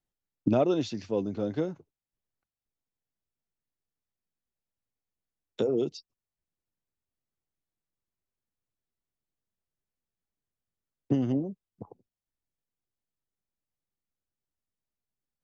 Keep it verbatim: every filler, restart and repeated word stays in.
Nereden iş teklifi aldın kanka? Evet. Hı hı.